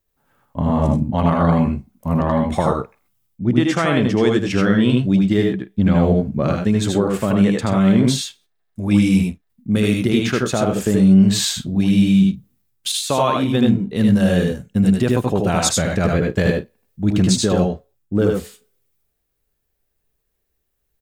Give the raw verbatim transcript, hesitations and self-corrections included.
um, on our own on our own part. We did try and enjoy the journey. We did, you know, uh, things were funny at times. We made day trips out of things. We saw even in the in the difficult aspect of it that we can still live